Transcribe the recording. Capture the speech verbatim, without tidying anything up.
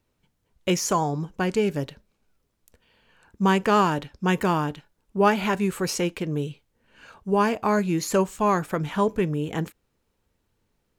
A Psalm by David. My God, my God, why have you forsaken me? Why are you so far from helping me and